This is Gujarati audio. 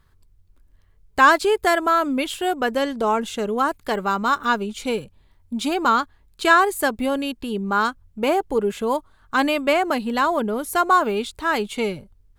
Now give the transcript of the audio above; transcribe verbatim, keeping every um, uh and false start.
તાજેતરમાં મિશ્ર બદલ દોડ શરૂઆત કરવામાં આવી છે, જેમાં ચાર સભ્યોની ટીમમાં બે પુરુષો અને બે મહિલાઓનો સમાવેશ થાય છે.